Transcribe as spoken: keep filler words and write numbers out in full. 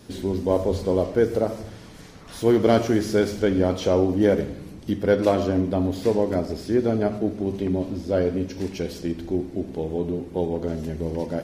službu apostola Petra, svoju braću i sestre jača u vjeri i predlažem da mu s ovoga zasjedanja uputimo zajedničku čestitku u povodu ovoga njegovoga